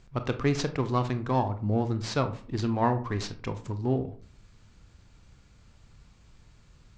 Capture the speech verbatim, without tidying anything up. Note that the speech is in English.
But the precept of loving God more than self is a moral precept of the law.